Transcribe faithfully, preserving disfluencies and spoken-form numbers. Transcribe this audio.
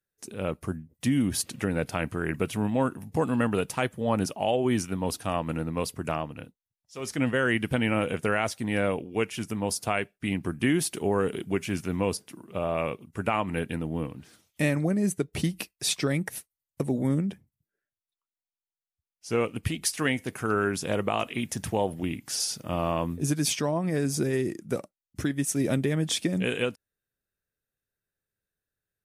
uh, produced during that time period. But it's more important to remember that type one is always the most common and the most predominant. So it's going to vary depending on if they're asking you which is the most type being produced or which is the most uh, predominant in the wound. And when is the peak strength of a wound? So the peak strength occurs at about eight to twelve weeks. Um, is it as strong as a the previously undamaged skin? It, it,